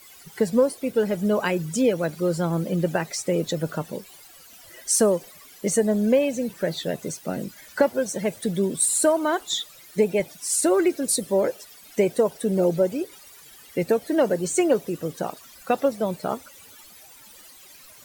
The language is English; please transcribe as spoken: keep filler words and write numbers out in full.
because most people have no idea what goes on in the backstage of a couple. So it's an amazing pressure at this point. Couples have to do so much. They get so little support. They talk to nobody. They talk to nobody. Single people talk. Couples don't talk.